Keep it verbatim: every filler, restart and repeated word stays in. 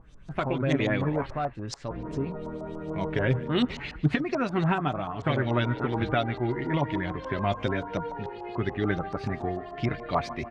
Okei. Okay. Mm? Se mikä tässä on hämärää on, sori, mulla ei nyt tullut mitään niinku ilokiljahdusta, ja mä ajattelin, että kuitenkin ylitettäisiin niinku kirkkaasti